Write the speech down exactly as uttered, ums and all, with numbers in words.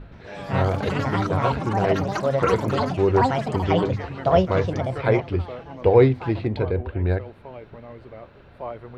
äh, etwas im Nachhinein veröffentlicht wurde und somit meistens zeitlich deutlich hinter der Premiere